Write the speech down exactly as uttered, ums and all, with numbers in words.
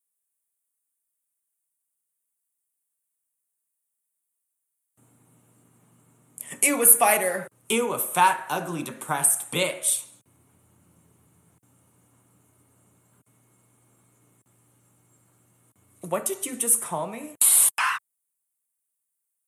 Ew, a spider. Ew, a fat, ugly, depressed bitch. What did you just call me?